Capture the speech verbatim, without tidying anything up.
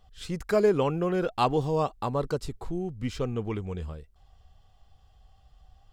শীতকালে লণ্ডনের আবহাওয়া আমার কাছে খুব বিষণ্ণ বলে মনে হয়।